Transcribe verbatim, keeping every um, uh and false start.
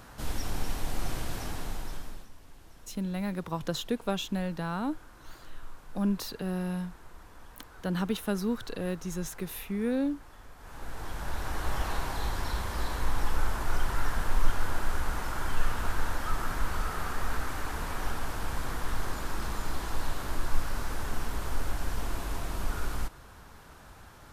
Bisschen länger gebraucht. Das Stück war schnell da und äh, dann habe ich versucht, äh, dieses Gefühl